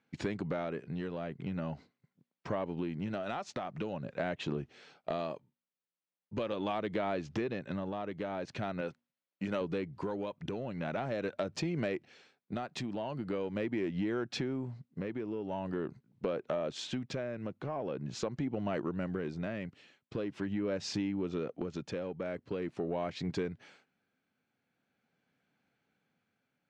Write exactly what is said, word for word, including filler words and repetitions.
you think about it and you're like, you know, probably, you know, and I stopped doing it actually. Uh, but a lot of guys didn't. And a lot of guys kind of, you know, they grow up doing that. I had a, a teammate not too long ago, maybe a year or two, maybe a little longer, but uh, Sutan McCullough, and some people might remember his name, played for U S C, was a was a tailback, played for Washington.